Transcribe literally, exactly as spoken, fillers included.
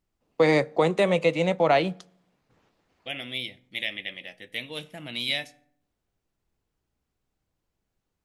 Pues cuénteme qué tiene por ahí. Bueno, Milla, mira, mira, mira, te tengo estas manillas